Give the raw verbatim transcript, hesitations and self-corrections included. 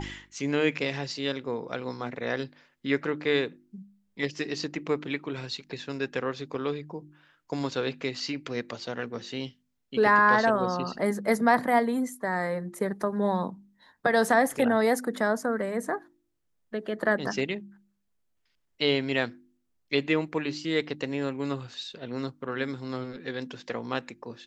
sino de que es así algo, algo más real. Y yo creo que este, ese tipo de películas así que son de terror psicológico, como sabes que sí puede pasar algo así y que te pase algo así, Claro, sí, es, es más realista en cierto modo. Pero ¿sabes que no claro. había escuchado sobre esa? ¿De qué ¿En trata? serio? Eh, mira, es de un policía que ha tenido algunos, algunos problemas, unos eventos traumáticos